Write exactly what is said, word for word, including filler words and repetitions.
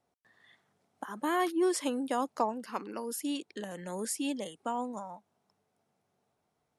爸爸邀請咗鋼琴老師梁老師嚟幫我